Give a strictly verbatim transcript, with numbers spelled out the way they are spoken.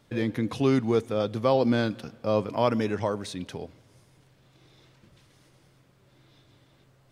And conclude with uh, development of an automated harvesting tool.